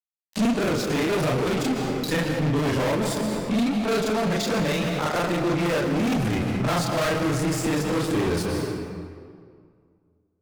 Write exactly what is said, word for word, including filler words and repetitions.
quintas-feiras à noite, sempre com dois jogos, e tradicionalmente também a categoria livre nas quartas e sextas-feiras.